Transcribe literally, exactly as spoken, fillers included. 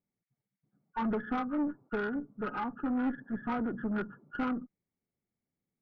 On the seventh day, the alchemists decided to make Trump